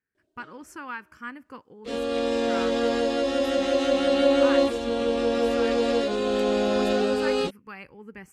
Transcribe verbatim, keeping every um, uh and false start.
But also I've kind of got all this extra. So I give away all the best